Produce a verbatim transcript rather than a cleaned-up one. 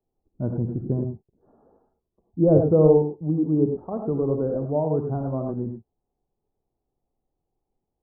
That's interesting. Yeah, so we, we had talked a little bit, and while we're kind of on the